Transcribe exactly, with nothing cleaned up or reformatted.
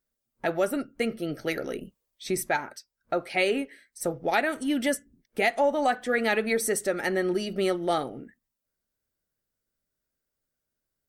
I wasn't thinking clearly, she spat. Okay, so why don't you just get all the lecturing out of your system and then leave me alone?